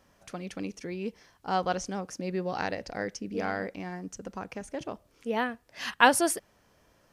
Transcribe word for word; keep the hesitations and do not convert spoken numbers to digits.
twenty twenty-three, uh, let us know, because maybe we'll add it to our T B R yeah. and to the podcast schedule. Yeah. I also